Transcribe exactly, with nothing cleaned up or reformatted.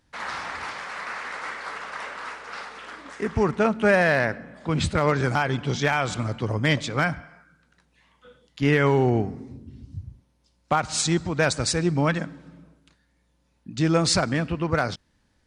E, portanto, é com extraordinário entusiasmo, naturalmente, né, que eu participo desta cerimônia de lançamento do Brasil.